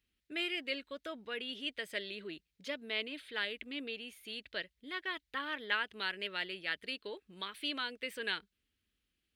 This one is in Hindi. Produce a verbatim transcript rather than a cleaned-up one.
मेरे दिल को तो बड़ी ही तसल्ली हुई जब मैंने फ्लाइट में मेरी सीट पर लगातार लात मारने वाले यात्री को माफी मांगते सुना।